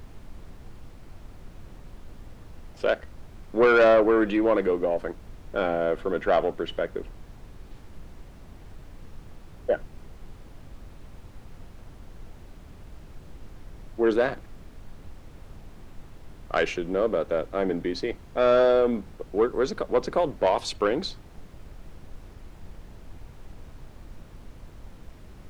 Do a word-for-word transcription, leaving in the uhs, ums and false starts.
Sick. Where uh, where would you want to go golfing uh, from a travel perspective? Yeah. Where's that? I should know about that. I'm in B C. Um, where, where's it called? What's it called? Banff Springs?